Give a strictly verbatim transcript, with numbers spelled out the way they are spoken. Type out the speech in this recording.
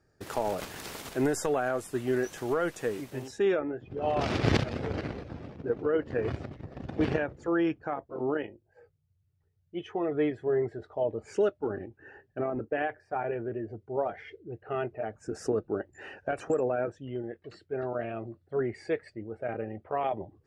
we call it. And this allows the unit to rotate. You can see on this yaw that rotates, we have three copper rings. Each one of these rings is called a slip ring, and on the back side of it is a brush that contacts the slip ring. That's what allows the unit to spin around three sixty without any problem.